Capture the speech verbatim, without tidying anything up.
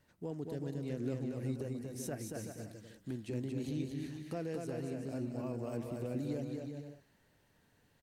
ومتمنيا لهم عيدا سعيدا. من جانبه قال زعيم المعارضة الفيدرالية: